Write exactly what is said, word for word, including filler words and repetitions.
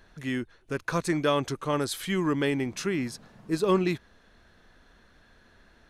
argue that cutting down Turkana's few remaining trees is only